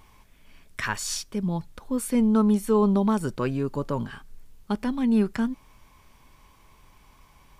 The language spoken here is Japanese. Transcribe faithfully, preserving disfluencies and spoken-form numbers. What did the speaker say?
決しても当選の水を飲まずということが頭に浮かん